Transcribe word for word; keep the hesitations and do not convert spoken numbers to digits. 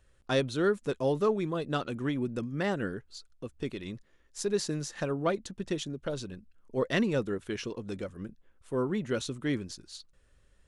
I observed that although we might not agree with the manners of picketing, citizens had a right to petition the President or any other official of the government for a redress of grievances.